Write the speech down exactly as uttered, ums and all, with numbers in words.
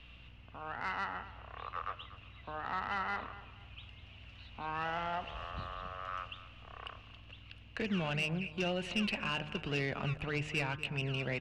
Good morning. You're listening to Out of the Blue on three C R Community Radio.